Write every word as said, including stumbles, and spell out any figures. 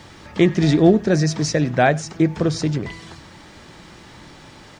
entre outras especialidades e procedimentos.